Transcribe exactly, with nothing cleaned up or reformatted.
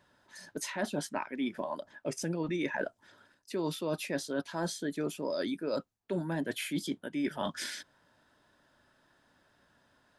猜出来是哪个地方的，呃，真够厉害的。就是说，确实它是就是说一个动漫的取景的地方。